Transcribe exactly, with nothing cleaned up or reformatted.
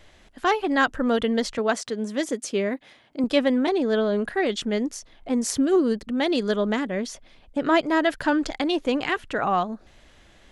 If I had not promoted Mister Weston's visits here, and given many little encouragements, and smoothed many little matters, it might not have come to anything after all."